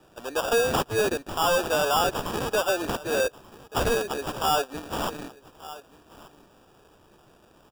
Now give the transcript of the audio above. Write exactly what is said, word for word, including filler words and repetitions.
And when the whole Spirit empowers our lives through the Holy Spirit, others as hard as